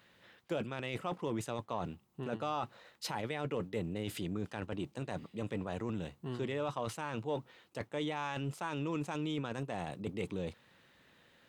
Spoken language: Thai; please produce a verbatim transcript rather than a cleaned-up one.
เกิดมาในครอบครัววิศวกรแล้วก็ฉายแววโดดเด่นในฝีมือการประดิษฐ์ตั้งแต่ยังเป็นวัยรุ่นเลยคือเรียกได้ว่าเขาสร้างพวกจักรยานสร้างนู่นสร้างนี่มาตั้งแต่เด็กๆเลย